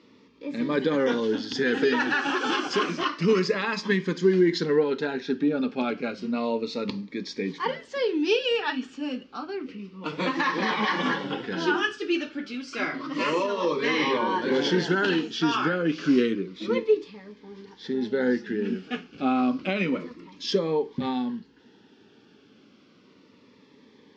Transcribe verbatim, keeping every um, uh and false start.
And my daughter always is happy. So, who has asked me for three weeks in a row to actually be on the podcast, and now all of a sudden gets stage fright. I didn't say me. I said other people. Okay. She wants to be the producer. Oh, there you go. Yeah, she's very, she's very creative. She would be terrible in that. She's very creative. Um, anyway, so. Um,